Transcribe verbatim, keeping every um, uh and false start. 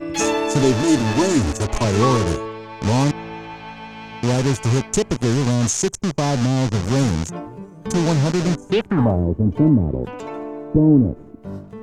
So they've made wins a priority. Long riders to hit typically around sixty-five miles of range to one hundred fifty miles on some models. Bonus.